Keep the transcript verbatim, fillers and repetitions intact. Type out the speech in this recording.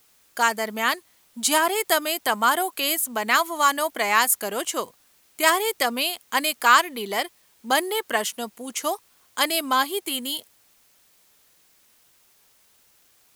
કા દરમિયાન, જ્યારે તમે તમારો કેસ બનાવવાનો પ્રયાસ કરો છો, ત્યારે તમે અને કાર ડીલર બંને પ્રશ્નો પૂછો અને માહિતીની